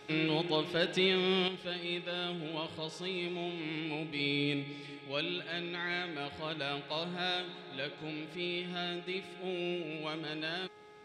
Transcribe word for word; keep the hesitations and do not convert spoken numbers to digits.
نطفة فإذا هو خصيم مبين والأنعام خلقها لكم فيها دفء ومنافع